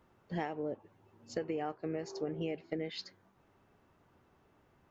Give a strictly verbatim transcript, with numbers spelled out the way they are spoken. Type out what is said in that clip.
"Tablet," said the alchemist when he had finished.